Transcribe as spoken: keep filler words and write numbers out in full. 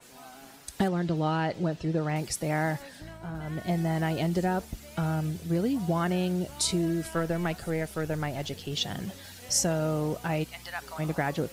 I learned a lot, went through the ranks there, um, and then I ended up um, really wanting to further my career, further my education. So I ended up going to graduate